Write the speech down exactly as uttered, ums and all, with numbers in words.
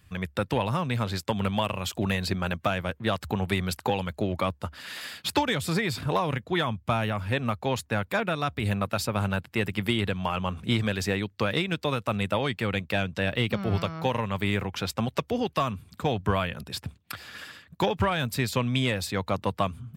Nimittäin tuollahan on ihan siis tommonen marraskuun ensimmäinen päivä jatkunut viimeiset kolme kuukautta. Studiossa siis Lauri Kujanpää ja Henna Kostea. Käydään läpi, Henna, tässä vähän näitä tietenkin viihdemaailman ihmeellisiä juttuja. Ei nyt oteta niitä oikeudenkäyntejä eikä puhuta mm. koronaviruksesta, mutta puhutaan Kobe Bryantista. Kobe Bryant siis on mies, joka tota,